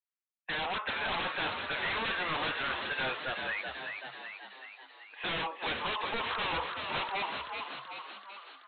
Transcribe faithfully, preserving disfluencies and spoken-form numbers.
Now, what the hell is that? The viewers and the listeners to know something. So, with multiple schools, multiple